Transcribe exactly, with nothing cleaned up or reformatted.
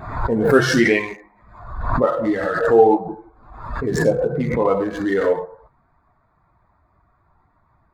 In the first reading, what we are told is that the people of Israel